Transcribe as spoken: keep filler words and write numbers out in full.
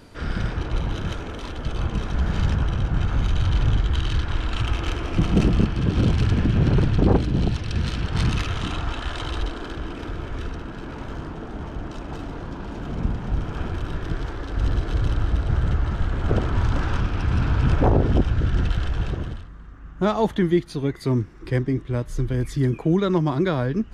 Na, auf dem Weg zurück zum Campingplatz sind wir jetzt hier in Kola nochmal angehalten.